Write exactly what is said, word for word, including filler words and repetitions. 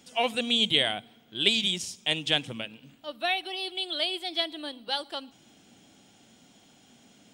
of the media, ladies and gentlemen. A very good evening, ladies and gentlemen. Welcome.